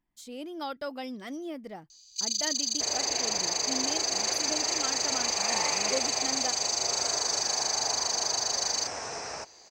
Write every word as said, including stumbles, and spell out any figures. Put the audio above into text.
Sharing ಆಟೋಗಳ್ ನನ್ ಎದ್ರ ಅಡ್ಡಾದಿಡ್ಡಿ cut ಹೊಡ್ದು ಇನ್ನೇನ್ ಆಕ್ಸಿಡೆಂಟೇ ಮಾಡ್ಕ ಮಾಡ್ಕ ರೇಗೋಗಿತ್ ನಂಗ.